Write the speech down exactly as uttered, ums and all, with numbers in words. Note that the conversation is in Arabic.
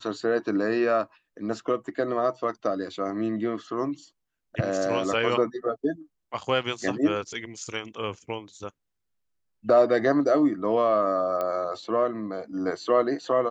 المسلسلات اللي هي الناس كلها بتتكلم عنها اتفرجت عليها، شبه مين جيم اوف ثرونز. جيم اوف آه ثرونز لا ايوه، قصة دي بابل. اخويا بينصح جميل. بجيم اوف ثرونز ده. ده ده جامد قوي، اللي هو صراع الم... صراع الايه صراع